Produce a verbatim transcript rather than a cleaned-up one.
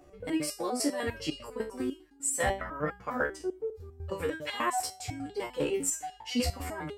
and explosive energy quickly set her apart. Over the past two decades, she's performed